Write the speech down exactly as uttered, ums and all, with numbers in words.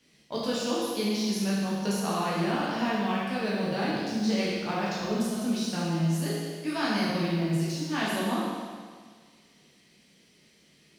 Otoşot, geniş hizmet noktası ağıyla her marka ve model ikinci el araç alım satım işlemlerinizi güvenle yapabilmeniz için her zaman